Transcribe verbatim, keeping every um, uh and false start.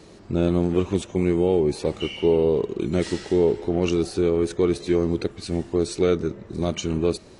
na jednom vrhunskom nivou i svakako neko ko, ko može da se iskoristi ovim utakmicama koje slede, znači nam dosta.